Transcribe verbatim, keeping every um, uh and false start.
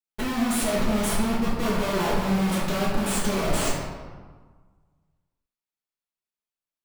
Darkness to us.